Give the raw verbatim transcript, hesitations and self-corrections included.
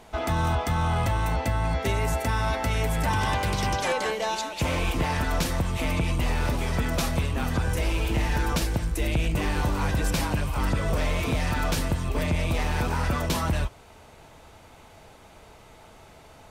This time, it's time to give it up. Hey now, hey now, you've been fucking up my day now, day now. I just gotta find a way out, way out. I don't wanna